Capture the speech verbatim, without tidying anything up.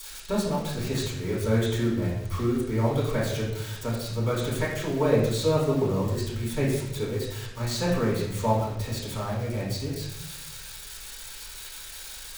Does not the history of those two men prove beyond a question that the most effectual way to serve the world is to be faithful to it by separating from and testifying against it?